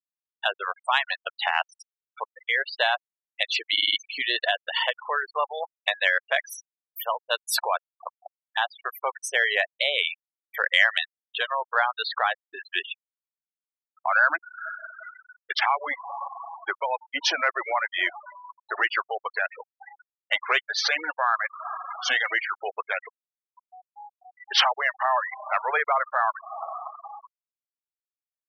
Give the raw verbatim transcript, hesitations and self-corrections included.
as a refinement of tasks from the air staff and should be executed at the headquarters level and their effects felt at the squadron level. As for Focus Area A for Airmen, General Brown describes his vision. On Airmen, it's how we develop each and every one of you to reach your full potential and create the same environment so you can reach your full potential. It's how we empower you. Not really about empowerment.